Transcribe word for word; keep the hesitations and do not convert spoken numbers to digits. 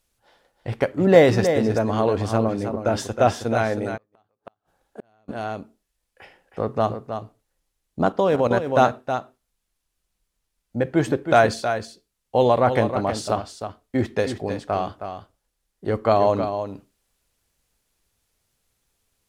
ehkä yleisesti, yleisesti mitä mä haluaisin sanoa niin kuin tässä, tässä näin, niin ää, tota, tota, mä toivon, mä toivon että, että me pystyttäisiin olla rakentamassa, rakentamassa yhteiskuntaa, yhteiskuntaa joka, joka on, on